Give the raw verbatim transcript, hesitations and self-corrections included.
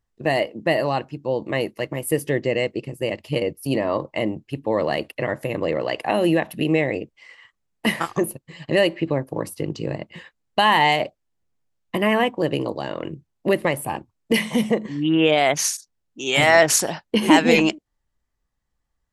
But but a lot of people, my like my sister did it because they had kids, you know, and people were like in our family were like, oh, you have to be married. Oh. So I feel like people are forced into it. But and I like living alone with my son. Yes. Yes. Having